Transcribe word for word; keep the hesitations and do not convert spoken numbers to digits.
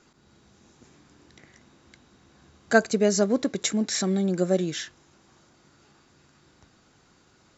как тебя зовут и почему ты со мной не говоришь